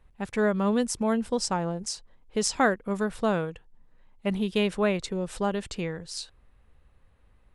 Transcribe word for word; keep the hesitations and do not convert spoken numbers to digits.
After a moment's mournful silence, his heart overflowed, and he gave way to a flood of tears.